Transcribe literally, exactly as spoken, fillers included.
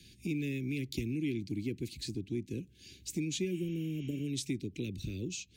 Είναι μια καινούρια λειτουργία που έφτιαξε το Twitter, στην ουσία για να ανταγωνιστεί το Clubhouse.